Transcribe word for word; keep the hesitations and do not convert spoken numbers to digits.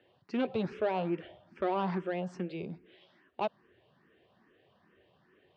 Do not be afraid, for I have ransomed you.